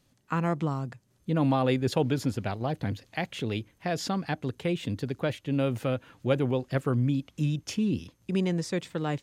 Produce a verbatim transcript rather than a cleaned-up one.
on our blog. You know, Molly, this whole business about lifetimes actually has some application to the question of uh, whether we'll ever meet E T. You mean in the search for life